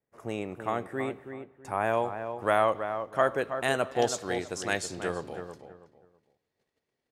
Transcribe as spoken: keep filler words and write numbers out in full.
Clean concrete, tile, grout, carpet, and upholstery that's nice and durable.